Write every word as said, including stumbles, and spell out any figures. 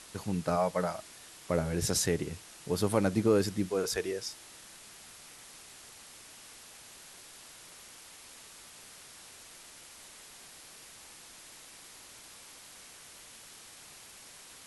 se juntaba para, para ver esa serie. ¿Vos sos fanático de ese tipo de series?